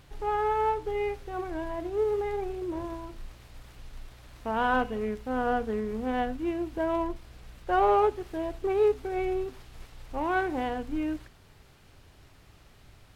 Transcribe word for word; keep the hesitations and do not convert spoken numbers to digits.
Father, come riding many miles. Father, Father, have you gone, go to set me free, or have you